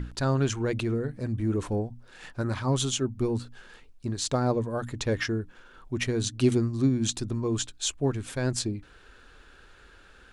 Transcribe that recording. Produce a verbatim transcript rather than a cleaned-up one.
town is regular and beautiful, and the houses are built in a style of architecture which has given Luz to the most sportive fancy.